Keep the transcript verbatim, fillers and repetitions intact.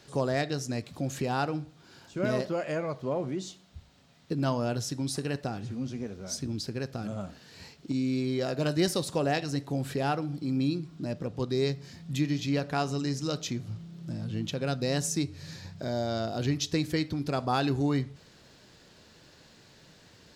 colegas, né, que confiaram. O senhor né, era, era o atual vice? Não, eu era segundo secretário. Segundo secretário. Segundo secretário. Ah. E agradeço aos colegas, né, que confiaram em mim, né, para poder dirigir a Casa Legislativa. Né? A gente agradece. Uh, a gente tem feito um trabalho, Rui,